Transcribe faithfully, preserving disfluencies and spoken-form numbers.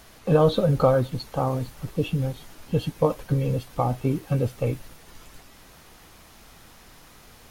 It also encourages Taoist practitioners to support the Communist Party and the state.